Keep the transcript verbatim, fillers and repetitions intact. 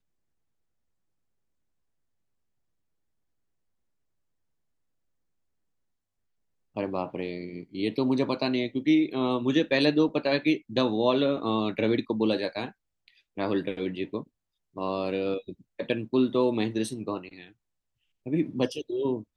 अरे बाप रे, ये तो मुझे पता नहीं है, क्योंकि अ, मुझे पहले दो पता है कि द वॉल द्रविड़ को बोला जाता है, राहुल द्रविड़ जी को। और कैप्टन कुल तो महेंद्र सिंह धोनी है। अभी बचे दो।